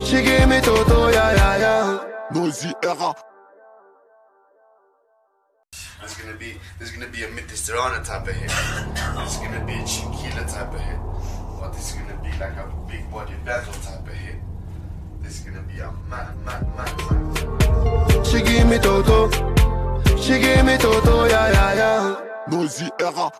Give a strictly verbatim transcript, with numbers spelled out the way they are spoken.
She gave me toto, yeah, yeah, yeah. Nosy era. There's gonna be, there's gonna be a Mediterranean type of hit. There's gonna be a Chiquila type of hit. Or this is gonna be like a big body battle type of hit. This is gonna be a mad, mad, mad, mad. She gave me toto. She gave me toto, yeah, yeah, yeah. Nosy era.